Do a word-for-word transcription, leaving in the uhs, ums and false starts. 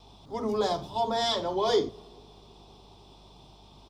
กูดูแลพ่อแม่นะเว้ย